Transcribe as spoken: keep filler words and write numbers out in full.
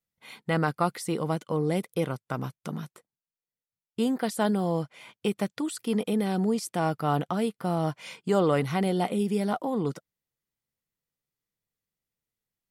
Nämä kaksi ovat olleet erottamattomat. Inka sanoo, että tuskin enää muistaakaan aikaa, jolloin hänellä ei vielä ollut